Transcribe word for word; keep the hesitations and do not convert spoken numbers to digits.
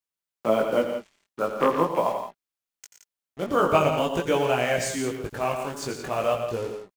Uh, that, that's our football. Remember about a month ago when I asked you if the conference had caught up to